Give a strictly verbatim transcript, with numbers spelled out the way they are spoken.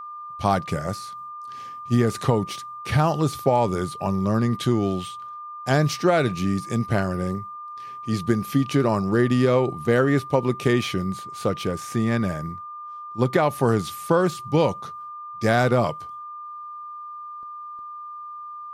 podcasts. He has coached countless fathers on learning tools and strategies in parenting. He's been featured on radio, various publications such as C N N. Look out for his first book, Dad Up.